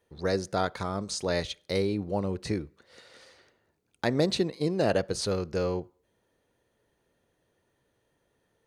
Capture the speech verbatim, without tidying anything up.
res.com slash A one oh two. I mentioned in that episode, though,